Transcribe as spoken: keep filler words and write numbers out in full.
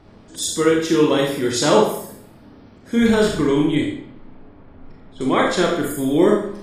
spiritual life yourself? Who has grown you? So Mark chapter four